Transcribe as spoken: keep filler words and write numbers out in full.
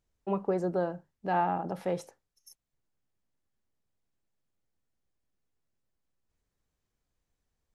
uma coisa da, da, da festa.